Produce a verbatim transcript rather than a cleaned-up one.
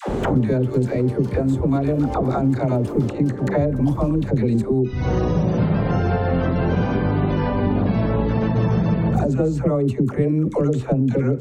ውድያት ወፃኢ ኢትዮጵያን ሶማሊያን ኣብ አንካራ ቱርኪ ክካየድ ምዃኑ ተገሊጹ። አዛዥ ሰራዊት ዩክሬን ኦሌክሳንደር